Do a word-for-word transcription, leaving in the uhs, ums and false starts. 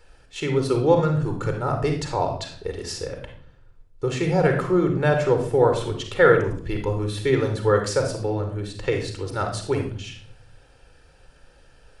She was a woman who could not be taught, it is said, though she had a crude natural force which carried with people whose feelings were accessible and whose taste was not squeamish.